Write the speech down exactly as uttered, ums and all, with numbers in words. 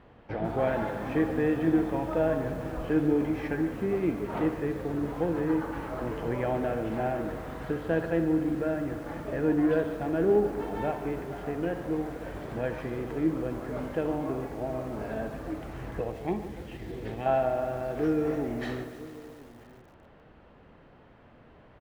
Jean-Voine, j'ai fait une campagne, ce maudit chalutier était fait pour nous crever. Construit en Allemagne, ce sacré maudit bagne est venu à Saint-Malo, embarquer tous ses matelots. Moi j'ai pris une bonne cuite avant de prendre la suite. Le refrain, c'est de